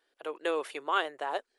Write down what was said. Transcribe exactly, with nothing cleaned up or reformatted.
I don't know if you mind that.